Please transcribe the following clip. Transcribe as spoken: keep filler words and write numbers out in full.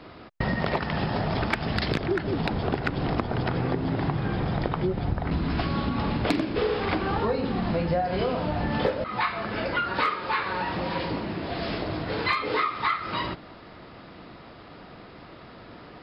Uy, may dyaryo.